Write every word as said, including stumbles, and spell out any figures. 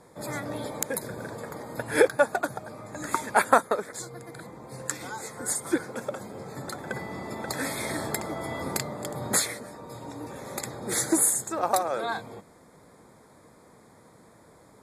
Ouch. Stop.